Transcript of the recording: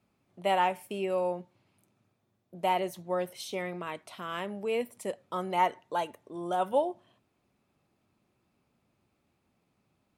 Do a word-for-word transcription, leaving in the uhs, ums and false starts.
that I feel that is worth sharing my time with to on that like level.